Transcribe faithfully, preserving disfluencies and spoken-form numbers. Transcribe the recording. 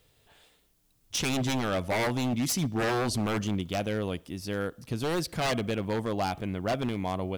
changing or evolving? Do you see roles merging together? Like, is there, because there is quite a bit of overlap in the revenue model